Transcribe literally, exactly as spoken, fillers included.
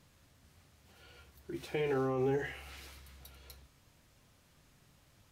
retainer on there.